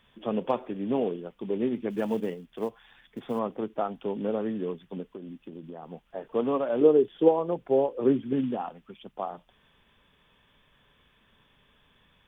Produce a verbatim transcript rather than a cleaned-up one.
fanno parte di noi, arcobaleni che abbiamo dentro, che sono altrettanto meravigliosi come quelli che vediamo. Ecco, allora, allora il suono può risvegliare questa parte.